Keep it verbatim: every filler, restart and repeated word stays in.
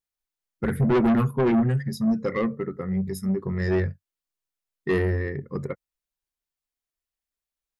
Por ejemplo, conozco algunas que son de terror, pero también que son de comedia. Eh, otra.